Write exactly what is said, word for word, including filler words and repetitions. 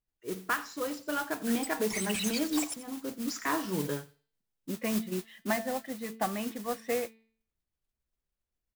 passou isso pela minha cabeça, mas mesmo assim eu não fui buscar ajuda. Entendi. Mas eu acredito também que você